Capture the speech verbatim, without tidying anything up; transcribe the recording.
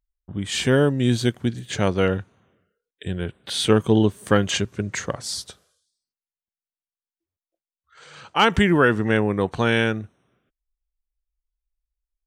We share music with each other in a circle of friendship and trust. I'm Peter Ravenman with no plan.